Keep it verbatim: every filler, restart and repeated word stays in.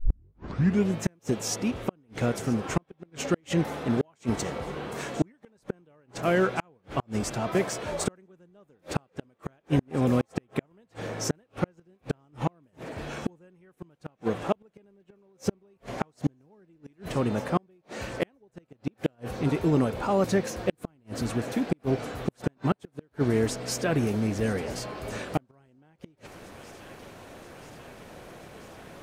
Muted attempts at steep funding cuts from the Trump administration in Washington. We're going to spend our entire hour on these topics, starting with another top Democrat in Illinois state government, Senate President Don Harmon. We'll then hear from a top Republican in the General Assembly, House Minority Leader Tony McCombie, and we'll take a deep dive into Illinois politics and finances with two people who've spent much of their careers studying these areas. I'm